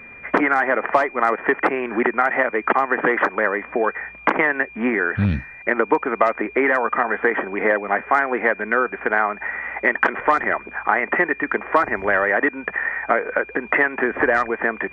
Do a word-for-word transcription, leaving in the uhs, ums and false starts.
He and I had a fight when I was fifteen. We did not have a conversation, Larry, for ten years. Mm. And the book is about the eight-hour conversation we had when I finally had the nerve to sit down and confront him. I intended to confront him, Larry. I didn't uh, intend to sit down with him to